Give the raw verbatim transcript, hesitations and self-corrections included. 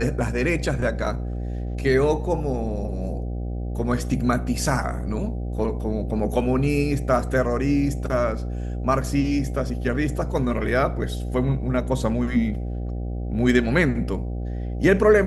las derechas de acá, quedó como, como estigmatizada, ¿no? Como, como comunistas, terroristas, marxistas, izquierdistas, cuando en realidad pues, fue una cosa muy, muy de momento. Y el problema